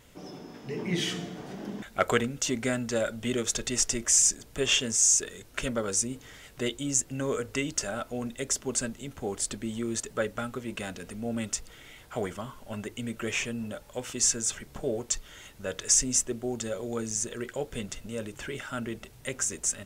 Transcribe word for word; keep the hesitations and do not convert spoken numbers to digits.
the issue. According to Uganda Bureau of Statistics, Patience Kembabazi, there is no data on exports and imports to be used by Bank of Uganda at the moment. However, on the immigration officer's report that since the border was reopened, nearly three hundred exits and